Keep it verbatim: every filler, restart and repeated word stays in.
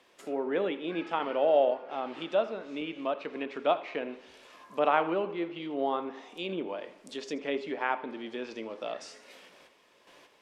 for really any time at all. Um, he doesn't need much of an introduction, but I will give you one anyway, just in case you happen to be visiting with us.